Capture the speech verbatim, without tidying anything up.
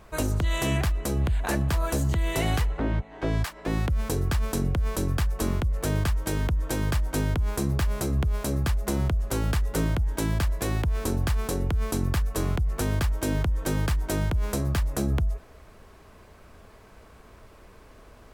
Отпусти, отпусти.